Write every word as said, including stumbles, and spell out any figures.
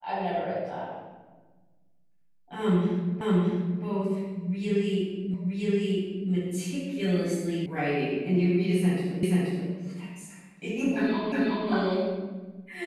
I've never read that. Um, um, both really, really meticulously writing, and you read a sentence, like, sentence, like, "Ooh, that's so" you know? Mhm.